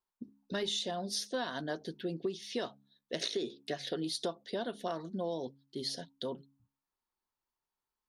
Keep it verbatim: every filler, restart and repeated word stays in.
Mae siawns dda nad ydw i'n gweithio, felly gallwn ni stopio ar y ffordd nôl, dydd Sadwrn.